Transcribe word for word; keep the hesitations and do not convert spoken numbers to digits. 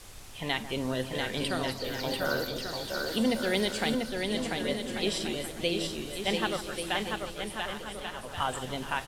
connecting with their internal stakeholders, even if they're in the trend, even if they're in the trend with issues, they then have a then have a positive impact.